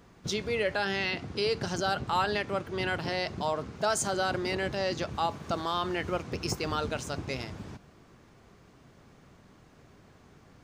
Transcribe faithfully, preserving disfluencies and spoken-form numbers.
GB data हैं, एक हज़ार आल नेटवर्क मिनट है और दस हज़ार मिनट है जो आप तमाम नेटवर्क पे इस्तेमाल कर सकते हैं।